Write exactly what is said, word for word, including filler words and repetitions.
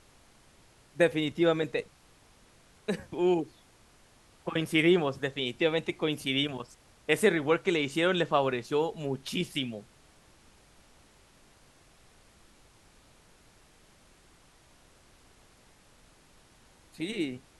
Definitivamente. Uh, coincidimos, definitivamente coincidimos. Ese rework que le hicieron le favoreció muchísimo. Sí.